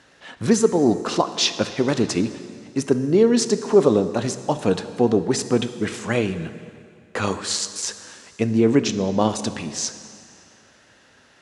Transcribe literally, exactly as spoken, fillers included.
Visible clutch of heredity is the nearest equivalent that is offered for the whispered refrain, ghosts, in the original masterpiece.